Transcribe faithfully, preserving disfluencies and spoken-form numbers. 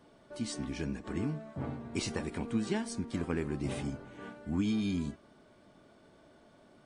Du jeune Napoléon, et c'est avec enthousiasme qu'il relève le défi. Oui,